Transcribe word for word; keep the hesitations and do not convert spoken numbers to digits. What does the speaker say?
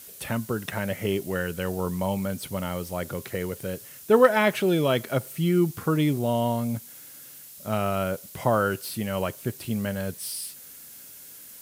tempered kind of hate where there were moments when I was like okay with it. There were actually like a few pretty long uh, parts, you know, like fifteen minutes